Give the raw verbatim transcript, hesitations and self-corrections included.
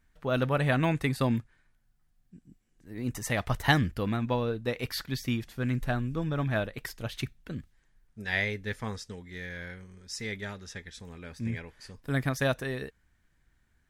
eller var det här någonting som, inte säga patent då, men var det exklusivt för Nintendo med de här extra chippen? Nej, det fanns nog eh, Sega hade säkert sådana lösningar mm. också. För den kan säga att eh,